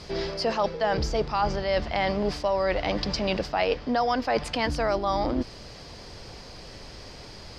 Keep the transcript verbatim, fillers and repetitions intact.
to help them stay positive and move forward and continue to fight. No one fights cancer alone.